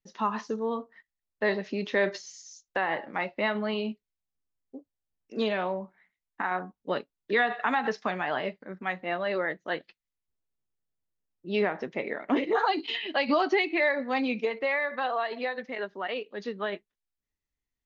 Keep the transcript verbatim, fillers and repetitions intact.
as possible. There's a few trips that my family, you know, have like you're at, I'm at this point in my life with my family where it's like you have to pay your own way. Like like we'll take care of when you get there, but like you have to pay the flight, which is like